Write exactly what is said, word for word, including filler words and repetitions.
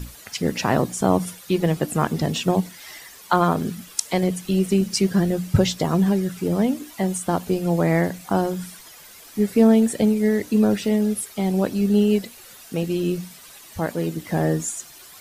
to your child self, even if it's not intentional. Um, and it's easy to kind of push down how you're feeling and stop being aware of your feelings and your emotions and what you need, maybe partly because